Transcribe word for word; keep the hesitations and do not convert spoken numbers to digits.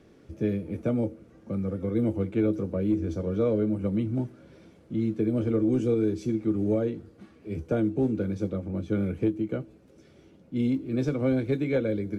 Este, estamos, cuando recorrimos cualquier otro país desarrollado, vemos lo mismo y tenemos el orgullo de decir que Uruguay está en punta en esa transformación energética, y en esa transformación energética la electricidad